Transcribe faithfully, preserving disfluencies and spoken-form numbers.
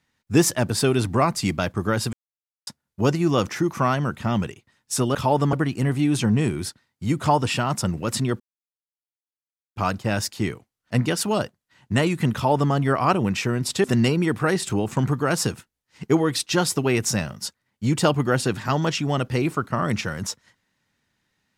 This episode is brought to you by Progressive. Whether you love true crime or comedy, select Call the Celebrity Interviews or news, you call the shots on what's in your podcast queue. And guess what? Now you can call them on your auto insurance too. The Name Your Price tool from Progressive. It works just the way it sounds. You tell Progressive how much you want to pay for car insurance,